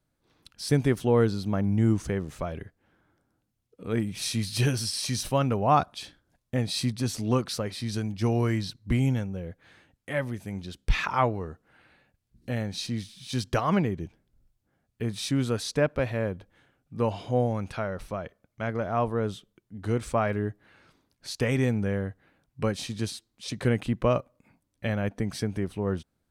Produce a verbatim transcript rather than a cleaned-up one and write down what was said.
Cynthia Flores is my new favorite fighter. Like, she's just, she's fun to watch. And she just looks like she enjoys being in there. Everything just power. And she's just dominated. It, she was a step ahead the whole entire fight. Magda Alvarez, good fighter, stayed in there, but she just, she couldn't keep up. And I think Cynthia Flores